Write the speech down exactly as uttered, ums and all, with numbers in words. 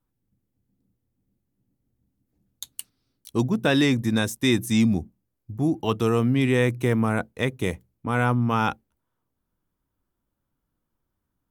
Oguta Lake dị na steeti Imo bụ ọdọrọ mmiri eke mara eke mara mma